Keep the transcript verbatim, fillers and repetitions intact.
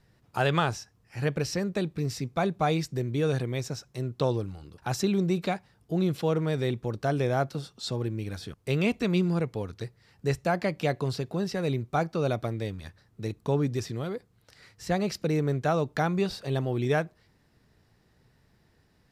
Además, representa el principal país de envío de remesas en todo el mundo. Así lo indica un informe del portal de datos sobre inmigración. En este mismo reporte destaca que a consecuencia del impacto de la pandemia del COVID diecinueve, se han experimentado cambios en la movilidad